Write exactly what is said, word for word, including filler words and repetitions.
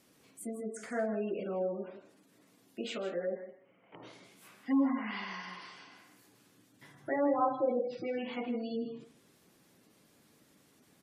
Since it's curly, it'll be shorter. When I wash it, it's really heavy.